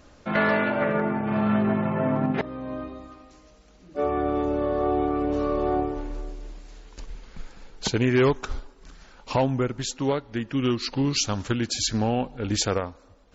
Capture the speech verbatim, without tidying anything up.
Zenideok, jaun berbiztuak deitu deusku San Felizisimo elizara.